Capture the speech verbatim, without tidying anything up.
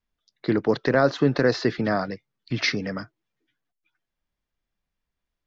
Che lo porterà al suo interesse finale: il cinema.